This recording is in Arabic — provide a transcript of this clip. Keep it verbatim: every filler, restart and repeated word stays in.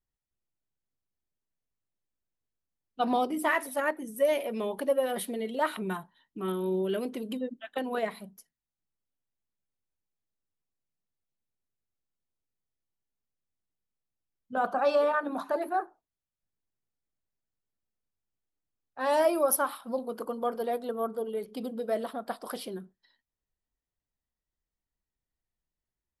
طب ما هو دي ساعات وساعات ازاي؟ ما هو كده بقى مش من اللحمة. ما هو لو انت بتجيبي من مكان واحد. القطعية يعني مختلفة. ايوه صح، ممكن تكون برضو العجل برضو الكبير بيبقى اللحمة بتاعته خشنة.